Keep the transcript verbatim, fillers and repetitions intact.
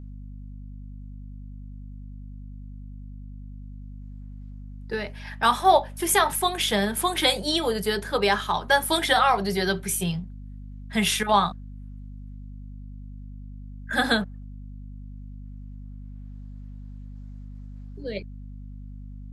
对，然后就像封神，封神一我就觉得特别好，但封神二我就觉得不行，很失望。对，